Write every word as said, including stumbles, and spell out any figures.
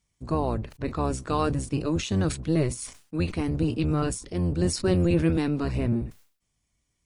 God. Because God is the ocean of bliss, we can be immersed in bliss when we remember Him.